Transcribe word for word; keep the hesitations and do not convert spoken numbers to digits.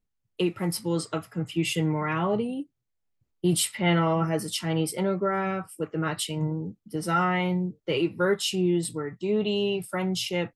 eight principles of Confucian morality. Each panel has a Chinese infograph with the matching design. The eight virtues were duty, friendship,